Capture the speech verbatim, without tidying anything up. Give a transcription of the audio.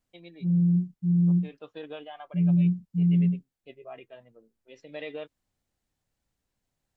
नहीं मिली तो फिर तो फिर घर जाना पड़ेगा भाई, खेती वेती खेती बाड़ी करनी पड़ेगी, वैसे मेरे घर